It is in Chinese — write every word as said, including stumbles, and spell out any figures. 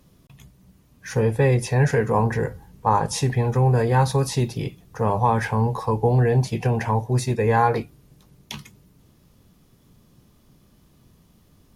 水肺潜水装置把气瓶中的压缩气体转化成可供人体正常呼吸的压力。